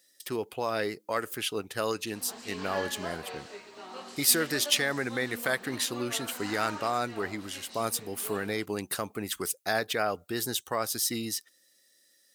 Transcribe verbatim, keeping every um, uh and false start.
to apply artificial intelligence in knowledge management. He served as chairman of manufacturing solutions for Yanban, where he was responsible for enabling companies with agile business processes